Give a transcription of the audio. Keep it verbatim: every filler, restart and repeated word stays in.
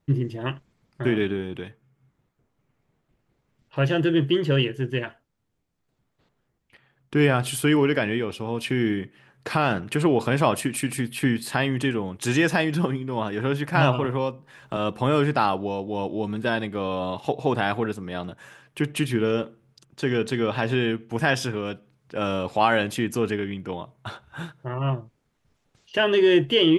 你挺强对对啊，对对对，好像这边冰球也是这样。对呀，所以我就感觉有时候去看，就是我很少去去去去参与这种直接参与这种运动啊，有时候去看，或者啊，说呃朋友去打，我我我们在那个后后台或者怎么样的，就就觉得这个这个还是不太适合呃华人去做这个运动啊。啊，像那个电影